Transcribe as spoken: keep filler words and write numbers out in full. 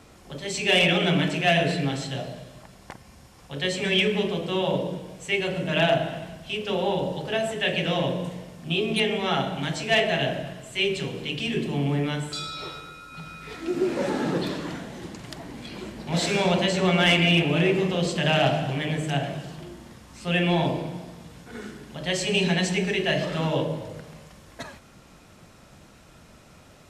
私がいろんな間違いをしました。私の言うことと性格から人を遅らせたけど、人間は間違えたら成長できると思います。もしも私は前に悪いことをしたらごめんなさい。それも私に話してくれた人